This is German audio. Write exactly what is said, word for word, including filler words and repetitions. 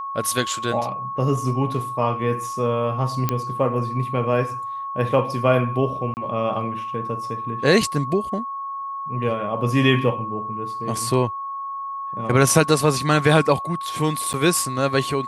als Werkstudent? Boah, das ist eine gute Frage. Jetzt äh, hast du mich was gefragt, was ich nicht mehr weiß. Ich glaube, sie war in Bochum äh, angestellt tatsächlich. Echt? In Bochum? Ja, ja, aber sie lebt auch in Bochum, Ach deswegen. so. Ja, aber Ja. das ist halt das, was ich meine, wäre halt auch gut für uns zu wissen, ne? Welche